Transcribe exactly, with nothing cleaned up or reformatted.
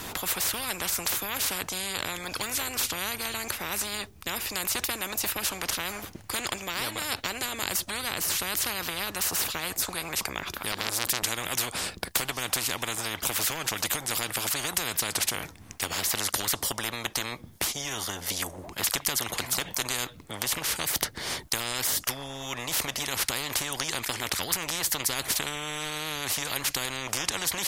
Professoren, das sind Forscher, die äh, mit unseren Steuergeldern quasi ja, finanziert werden, damit sie Forschung betreiben können. Und meine ja, Annahme als Bürger, als Steuerzahler wäre, dass es frei zugänglich gemacht wird. Ja, aber das ist die Entscheidung. Also da könnte man natürlich, aber da sind ja die Professoren schuld, die können sich auch einfach auf ihre Internetseite stellen. Ja, aber hast du das große Problem mit dem Peer-Review? Es gibt ja so ein Konzept in der Wissenschaft, dass du nicht mit jeder steilen Theorie einfach nach draußen gehst und sagst, äh, hier Einstein gilt alles nicht,